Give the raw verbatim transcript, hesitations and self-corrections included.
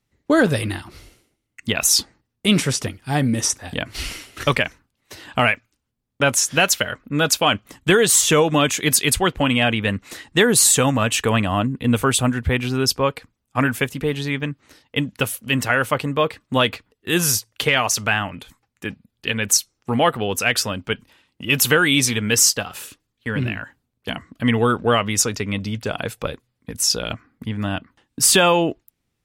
Where are they now? Yes. Interesting. I missed that. Yeah. Okay. All right. That's that's fair. And that's fine. There is so much. It's it's worth pointing out even. There is so much going on in the first one hundred pages of this book. one hundred fifty pages even. In the f- entire fucking book. Like, this is chaos abound. It, and it's remarkable. It's excellent. But it's very easy to miss stuff here and mm-hmm. there. Yeah. I mean, we're we're obviously taking a deep dive, but it's uh, even that. So,